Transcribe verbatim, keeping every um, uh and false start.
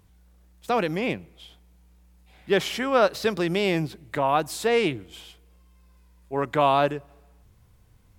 That's not what it means. Yeshua simply means God saves, or God